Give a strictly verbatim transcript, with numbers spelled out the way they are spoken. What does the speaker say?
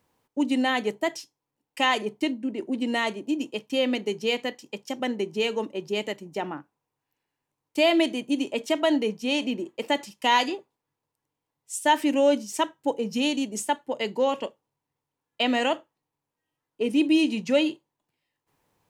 ujunaaje tati kaaƴe tedduɗe ujunaaje ɗiɗi e temedde jeetati e caɓanɗe jeegom e jeetati jama temedde ɗiɗi e caɓanɗe jeeɗiɗi e tati kaaƴe safirooji sappo e jeeɗiɗi sappo e gooto emerod e ribiiji joyi